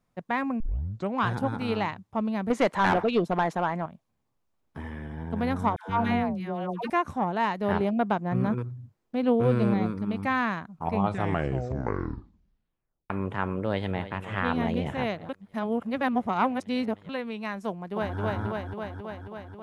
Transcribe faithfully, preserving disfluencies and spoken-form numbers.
แต่แป้งมึงจังหวะโชคดีแหละพอมีงานพิเศษทำเราก็อยู่สบายๆหน่อยก็ไม่ต้องขอพ่อแม่อย่างเดียวเราไม่กล้าขอแหละโดนเลี้ยงมาแบบนั้นนะไม่รู้ยังไงคือไม่กล้าเกรงใจสมัยสมัยทำทำด้วยใช่ไหมคะทำอะไรอย่างเงี้ยครับทำนี่เป็นมาฝากเอางั้นดีเลยมีงานส่งมาด้วยด้วยด้วยด้วยด้วยด้วย